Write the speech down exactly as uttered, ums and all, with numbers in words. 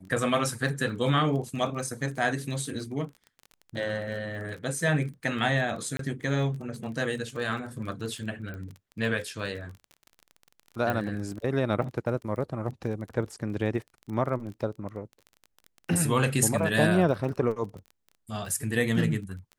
كذا مرة سافرت الجمعة، وفي مرة سافرت عادي في نص الأسبوع. آه بس يعني كان معايا أسرتي وكده، وكنا في منطقة بعيدة شوية عنها، فما رضيتش إن إحنا نبعد شوية يعني. لا انا آه بالنسبه لي انا رحت ثلاث مرات. انا رحت مكتبه اسكندريه دي مره من الثلاث مرات. بس بقول لك إيه، ومره تانية اسكندرية. دخلت القبه. آه اسكندرية جميلة جدا.